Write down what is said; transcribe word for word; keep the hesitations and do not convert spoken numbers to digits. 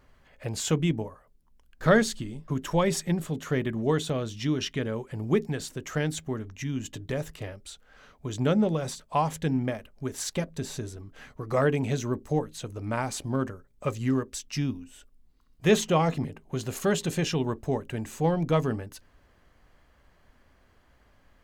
and Sobibor. Karski, who twice infiltrated Warsaw's Jewish ghetto and witnessed the transport of Jews to death camps, was nonetheless often met with skepticism regarding his reports of the mass murder of Europe's Jews. This document was the first official report to inform governments